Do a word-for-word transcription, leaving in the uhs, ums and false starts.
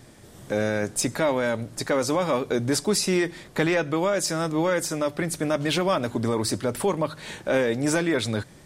Цікавая, цікавая завага. Дыскусіі, калі адбываюцца, яны адбываюцца на, в прынцыпе, на абмежаваных у Беларусі платформах незалежных.